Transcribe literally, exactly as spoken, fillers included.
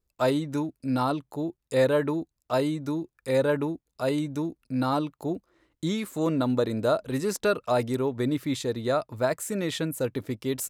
ಐದು ನಾಲ್ಕು ಎರಡು ಐದು ಎರಡು ಐದು ನಾಲ್ಕು ಈ ಫ಼ೋನ್ ನಂಬರಿಂದ ರಿಜಿಸ್ಟರ್ ಆಗಿರೋ ಬೆನಿಫಿ಼ಷರಿಯ ವ್ಯಾಕ್ಸಿನೇಷನ್ ಸರ್ಟಿಫಿ಼ಕೇಟ್ಸ್